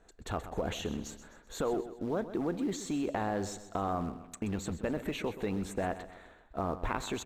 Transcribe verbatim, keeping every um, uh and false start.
tough questions. So what what do you see as um, you know some beneficial things that uh, pastors